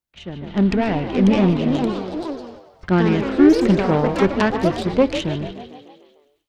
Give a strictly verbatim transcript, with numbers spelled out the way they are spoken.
and drag in the engine. Scania Cruise Control with active prediction